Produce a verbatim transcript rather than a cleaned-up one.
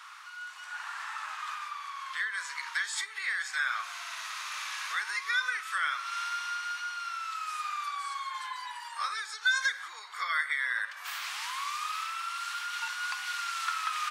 The deer doesn't get, there's two deers now. Where are they coming from? Oh, there's another cool car here.